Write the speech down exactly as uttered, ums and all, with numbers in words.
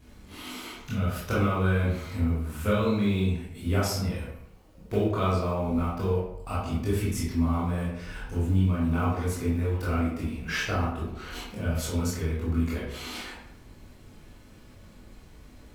v Trnave veľmi jasne poukázal na to, aký deficit máme vo vnímaní náboženskej neutrality štátu v Slovenskej republike.